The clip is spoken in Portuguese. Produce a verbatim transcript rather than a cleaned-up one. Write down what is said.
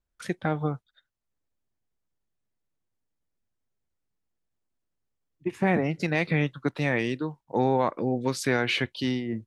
Você tava diferente, né? Que a gente nunca tenha ido. Ou, ou você acha que